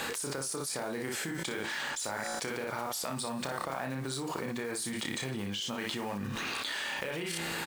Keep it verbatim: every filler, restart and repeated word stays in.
so das soziale Gefüge, sagte der Papst am Sonntag bei einem Besuch in der süditalienischen Region. Er rief